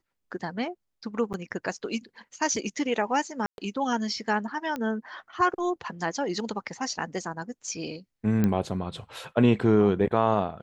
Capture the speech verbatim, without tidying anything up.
그 다음에 두브로브니크까지 또 이, 사실 이틀이라고 하지만 이동하는 시간 하면은 하루 반나절 이 정도밖에 사실 안 되잖아, 그치? 음, 맞아, 맞아. 아니, 그, 어, 내가